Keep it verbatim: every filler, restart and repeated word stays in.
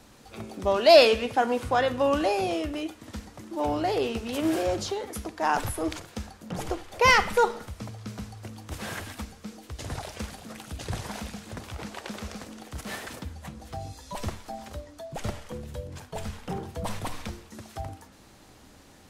Volevi farmi fuori, volevi. Volevi, invece, sto cazzo. Sto cazzo.